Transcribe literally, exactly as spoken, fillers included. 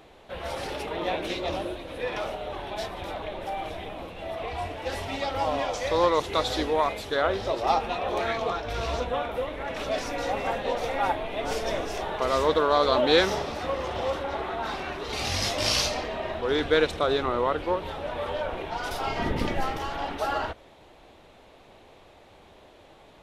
Todos los taxiboats que hay para el otro lado también. Podéis ver, está lleno de barcos.